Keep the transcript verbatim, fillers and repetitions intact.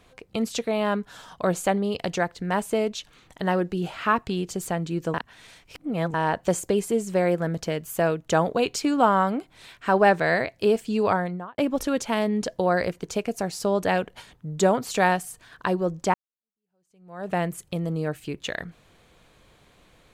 Instagram, or send me a direct message, and I would be happy to send you the link. Uh, the space is very limited, so don't wait too long. However, if you are not able to attend or if the tickets are sold out, don't stress. I will definitely be hosting more events in the near future.